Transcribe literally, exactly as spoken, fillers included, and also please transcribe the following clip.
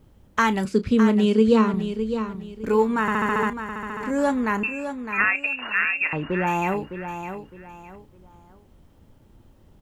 อ่านหนังสือพิมพ์วันนี้หรือยังรู้มาเรื่องนั้นเรื่องนั้นหายไปแล้ว